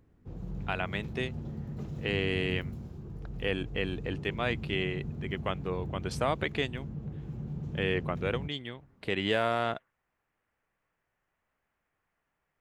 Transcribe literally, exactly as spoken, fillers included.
a la mente eh, el, el- el tema de que, de que cuando, cuando estaba pequeño, eh, cuando era un niño, quería